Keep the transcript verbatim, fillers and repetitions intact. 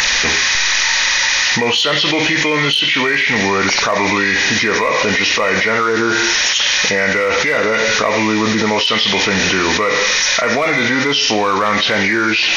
Most sensible people in this situation would probably give up and just buy a generator. And uh, yeah, that probably would be the most sensible thing to do. But I've wanted to do this for around ten years.